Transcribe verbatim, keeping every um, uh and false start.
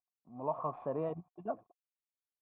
ملخص سريع كده.